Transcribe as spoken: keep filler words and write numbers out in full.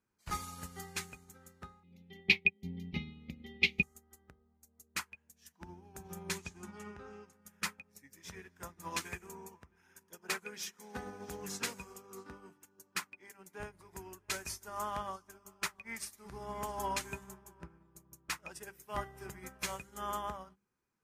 Scusami, se ti cerca ancora tu, ti prego scusami, io non tengo colpa, è stato questo cuore, la c'è fatta vita annata.